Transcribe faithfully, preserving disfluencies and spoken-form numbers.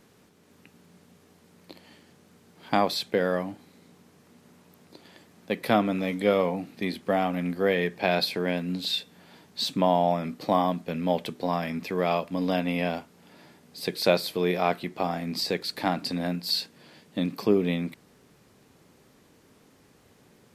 House sparrow. They come and they go, these brown and gray passerines, small and plump and multiplying throughout millennia, successfully occupying six continents, including